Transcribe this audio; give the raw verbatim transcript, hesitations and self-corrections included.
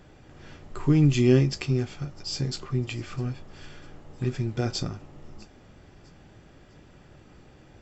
Queen G eight, King F six, Queen G five. Anything better?